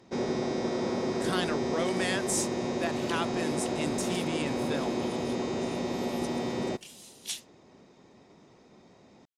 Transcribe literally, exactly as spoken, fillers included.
kind of romance that happens in T V and film.